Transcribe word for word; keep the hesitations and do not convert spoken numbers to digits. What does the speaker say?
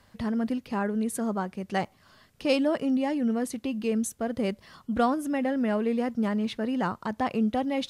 मधील खेळाडूंनी सहभाग घेतलाय. खेलो इंडिया युनिव्हर्सिटी गेम्स स्पर्धेत ब्रॉन्झ मेडल मिळवलेल्या ज्ञानेश्वरीला आता इंटरनॅशनल